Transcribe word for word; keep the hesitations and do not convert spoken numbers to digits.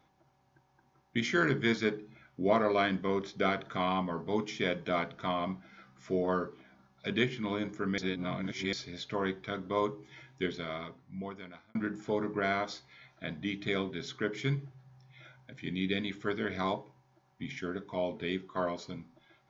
Be sure to visit waterline boats dot com or boatshed dot com for additional information on this historic tugboat. There's a, more than one hundred photographs and detailed description. If you need any further help, be sure to call Dave Carlson